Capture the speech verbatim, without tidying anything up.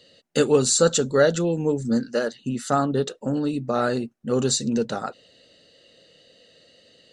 It was such a gradual movement that he found it only by noticing the dot.